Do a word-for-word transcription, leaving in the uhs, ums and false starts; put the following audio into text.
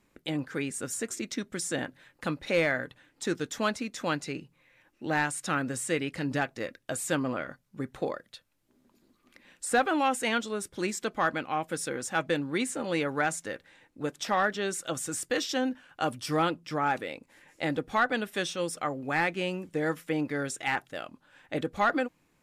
increase of sixty-two percent compared to the twenty twenty last time the city conducted a similar report. Seven Los Angeles Police Department officers have been recently arrested with charges of suspicion of drunk driving, and department officials are wagging their fingers at them. A department